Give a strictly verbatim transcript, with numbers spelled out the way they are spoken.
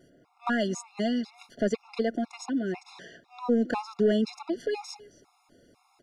mais, né? Fazer ele acontecer mais. O caso doente foi